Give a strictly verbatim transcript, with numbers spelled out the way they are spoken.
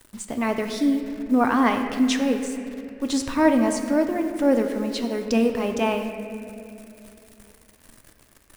that neither he nor I can trace, which is parting us further and further from each other day by day.